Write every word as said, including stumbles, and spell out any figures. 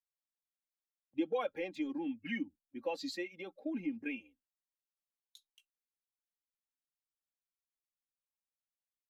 The boy paint him room blue because he say it dey cool him brain.